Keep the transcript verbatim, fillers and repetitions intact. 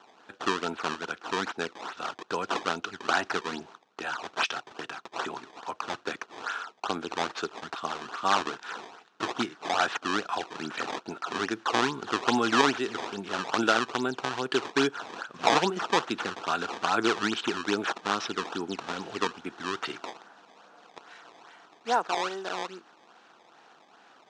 Redakteurin vom Redaktionsnetzwerk Deutschland und Leiterin der Hauptstadtredaktion. Frau Kloppbeck, kommen wir gleich zur zentralen Frage. Ist die AfD auch im Westen angekommen? So formulieren Sie es in Ihrem Online-Kommentar heute früh. Warum ist das die zentrale Frage und nicht die Umgehungsstraße, das Jugendheim oder die Bibliothek? Ja, weil ähm,